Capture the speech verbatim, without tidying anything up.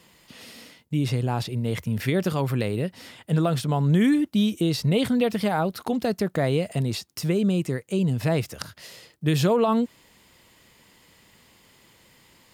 Die is helaas in negentien veertig overleden. En de langste man nu, die is negenendertig jaar oud, komt uit Turkije en is twee meter eenenvijftig. Dus zo lang